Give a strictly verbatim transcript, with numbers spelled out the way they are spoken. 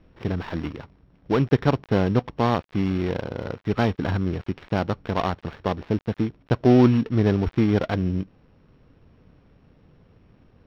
أمثلة محلية. وأنت ذكرت نقطة في في غاية الأهمية في كتابك قراءات في الخطاب الفلسفي، تقول من المثير أن